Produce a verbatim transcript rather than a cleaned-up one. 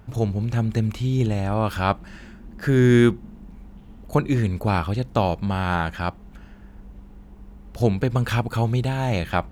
ผมผมทำเต็มที่แล้วอะครับคือคนอื่นกว่าเขาจะตอบมาครับผมไปบังคับเขาไม่ได้อะครับ